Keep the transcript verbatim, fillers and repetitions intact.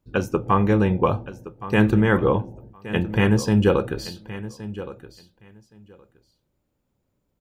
as the Pange Lingua, Tantum Ergo, and Panis Angelicus.